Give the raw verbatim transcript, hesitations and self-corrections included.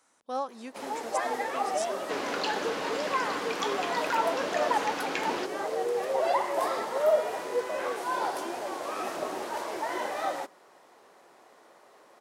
Well, you can trust me with